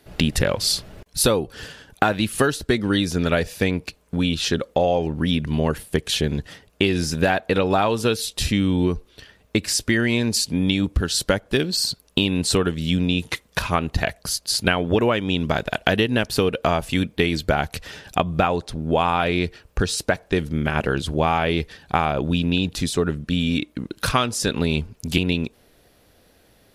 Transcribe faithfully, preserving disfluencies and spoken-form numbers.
details. So uh, the first big reason that I think we should all read more fiction is that it allows us to experience new perspectives in sort of unique contexts. Now, what do I mean by that? I did an episode a few days back about why perspective matters, why uh, we need to sort of be constantly gaining